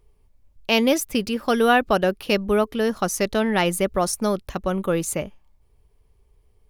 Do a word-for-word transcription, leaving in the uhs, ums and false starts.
এনে স্থিতি সলোৱাৰ পদক্ষেপবোৰক লৈ সচেতন ৰাইজে প্ৰশ্ন উত্থাপন কৰিছে